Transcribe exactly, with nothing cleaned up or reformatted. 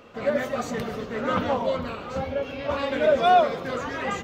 Και με έβασε με το τελειώνει αγώνας.